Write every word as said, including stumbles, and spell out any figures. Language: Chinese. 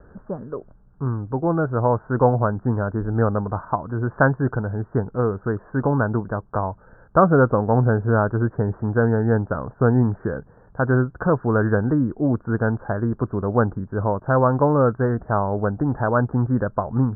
线路。嗯，不过那时候施工环境啊，其实没有那么的好，就是山势可能很险恶，所以施工难度比较高。当时的总工程师啊，就是前行政院院长孙运璇，他就是克服了人力、物资跟财力不足的问题之后，才完工了这一条稳定台湾经济的保命